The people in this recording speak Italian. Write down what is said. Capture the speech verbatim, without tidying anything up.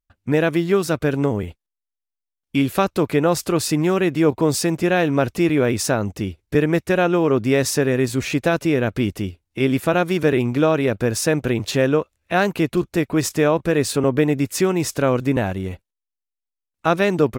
meravigliosa per noi. Il fatto che nostro Signore Dio consentirà il martirio ai santi, permetterà loro di essere risuscitati e rapiti, e li farà vivere in gloria per sempre in cielo, e anche tutte queste opere sono benedizioni straordinarie. Avendo